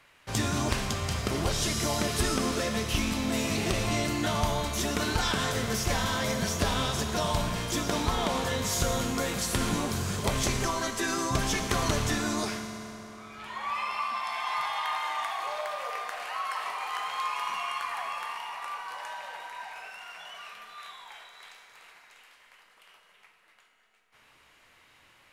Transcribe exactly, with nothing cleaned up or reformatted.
Do what you gonna do, baby, keep me hanging on to the light in the sky and the stars are gone, till the morning sun breaks through. What you gonna do, what you gonna do?